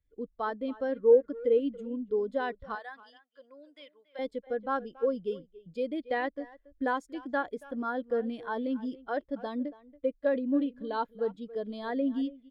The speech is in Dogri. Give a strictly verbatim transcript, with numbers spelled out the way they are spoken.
उत्पादें पर रोक त्रेई जून दो ज्हार ठारां गी कनून दे रूपै च प्रभावी होई गेई, जेह्दे तैह्त प्लास्टिक दा इस्तेमाल करने आह्‌लें गी अर्थदंड ते घड़ी मुड़ी खलाफवर्जी करने आह्‌लें गी